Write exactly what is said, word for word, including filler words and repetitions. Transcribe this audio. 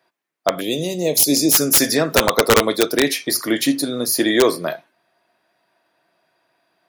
Обвинение в связи с инцидентом, о котором идет речь, исключительно серьезное.